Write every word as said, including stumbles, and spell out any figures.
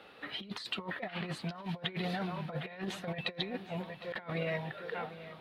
heat stroke and is now buried in a Bagel cemetery in Kavieng.